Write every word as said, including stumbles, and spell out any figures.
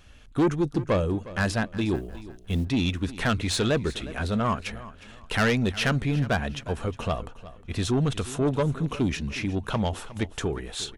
Good with the bow as at the oar, indeed with county celebrity as an archer, carrying the champion badge of her club, it is almost a foregone conclusion she will come off victorious.